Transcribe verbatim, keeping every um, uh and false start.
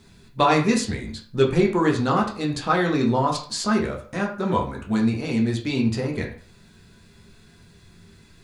By this means, the paper is not entirely lost sight of at the moment when the aim is being taken.